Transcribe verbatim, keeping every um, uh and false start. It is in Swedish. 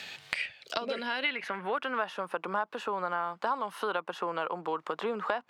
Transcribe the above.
Ja, den här är liksom vårt universum för att de här personerna, det handlar om fyra personer ombord på ett rymdskepp